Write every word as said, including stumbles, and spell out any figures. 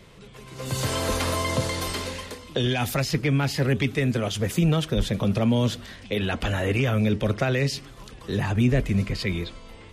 La frase que más se repite entre los vecinos que nos encontramos en la panadería o en el Portal es: la vida tiene que seguir.